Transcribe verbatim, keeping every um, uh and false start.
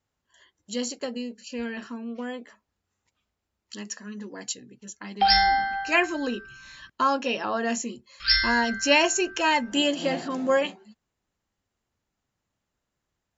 Jessica did her homework. Let's going to watch it because I didn't carefully. Okay, ahora sí. Uh, Jessica did her homework.